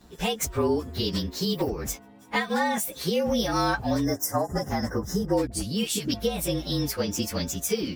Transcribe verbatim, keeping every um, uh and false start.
Apex Pro Gaming Keyboard. At last, here we are on the top mechanical keyboard you should be getting in twenty twenty-two.